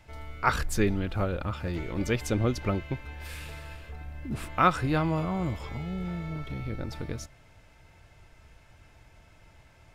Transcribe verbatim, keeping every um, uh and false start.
achtzehn Metall. Ach hey. Und sechzehn Holzplanken. Uff. Ach, hier haben wir auch noch. Oh, die habe ich hier ganz vergessen.